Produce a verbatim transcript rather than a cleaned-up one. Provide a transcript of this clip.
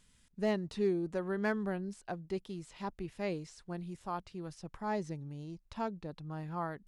Then, too, the remembrance of Dickie's happy face when he thought he was surprising me tugged at my heart.